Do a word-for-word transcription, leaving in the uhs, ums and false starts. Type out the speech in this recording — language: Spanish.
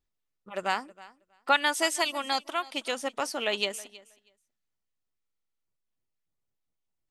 ¿verdad? ¿Conoces algún otro que yo sepa solo hay ese?